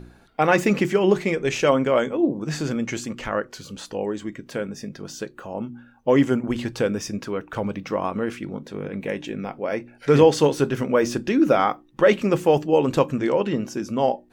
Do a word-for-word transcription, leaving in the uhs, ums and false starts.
And I think if you're looking at this show and going, oh, this is an interesting character, some stories, we could turn this into a sitcom, or even we could turn this into a comedy drama if you want to engage it in that way. There's all sorts of different ways to do that. Breaking the fourth wall and talking to the audience is not